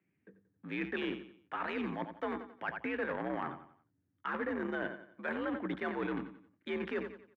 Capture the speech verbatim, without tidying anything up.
വീട്ടിൽ തറയിൽ മൊത്തം പട്ടിയുടെ രോമമാണ്. അവിടെ നിന്ന് വെള്ളം കുടിക്കാൻ പോലും എനിക്ക്